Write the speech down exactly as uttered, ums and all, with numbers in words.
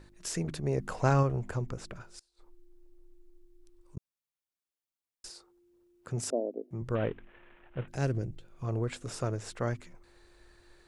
It seemed to me a cloud encompassed us, consolidated and bright, an adamant on which the sun is striking.